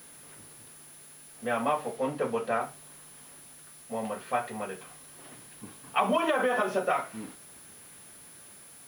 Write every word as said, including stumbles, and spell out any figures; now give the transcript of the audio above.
mais ama fo konte bota Muhammad Fatima leto agonya be khalsata